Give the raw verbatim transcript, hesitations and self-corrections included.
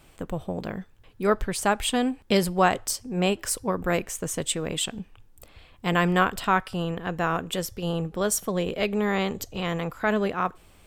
the beholder. Your perception is what makes or breaks the situation. And I'm not talking about just being blissfully ignorant and incredibly op-